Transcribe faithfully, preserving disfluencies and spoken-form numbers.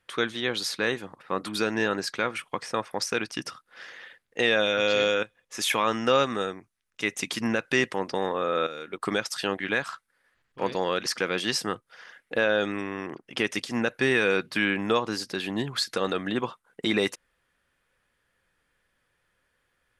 Twelve Years a Slave, enfin douze années un esclave, je crois que c'est en français le titre. Et Ok. euh, c'est sur un homme euh, qui a été kidnappé pendant euh, le commerce triangulaire, Oui. pendant euh, l'esclavagisme, euh, qui a été kidnappé euh, du nord des États-Unis, où c'était un homme libre, et il a été